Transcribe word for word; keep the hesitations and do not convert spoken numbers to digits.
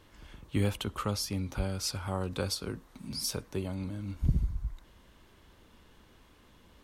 "You have to cross the entire Sahara Desert," said the young man.